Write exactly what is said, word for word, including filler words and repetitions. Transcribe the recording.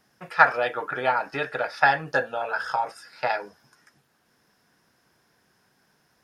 carreg o greadur gyda phen dynol a chorff llew.